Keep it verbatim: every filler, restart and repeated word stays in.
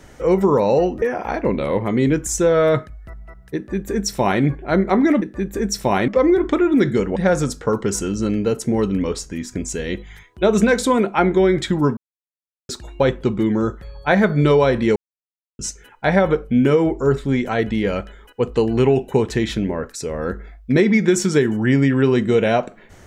Overall, yeah, I don't know. I mean, it's uh, it, it it's fine. I'm I'm gonna it's it's fine. But I'm gonna put it in the good one. It has its purposes, and that's more than most of these can say. Now, this next one, I'm going to review is quite the boomer. I have no idea what it is. I have no earthly idea what the little quotation marks are. Maybe this is a really really good app.